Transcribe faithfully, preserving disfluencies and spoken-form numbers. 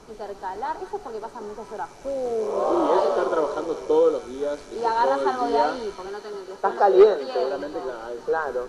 Intercalar, eso es porque pasan muchas horas juntos. Y es estar trabajando todos los días. Y agarras algo de ahí, porque no tenés que estar. Estás caliente. Seguramente, claro.